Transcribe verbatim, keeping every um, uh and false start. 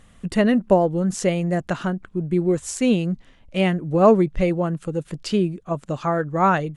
Lieutenant Baldwin saying that the hunt would be worth seeing and well repay one for the fatigue of the hard ride.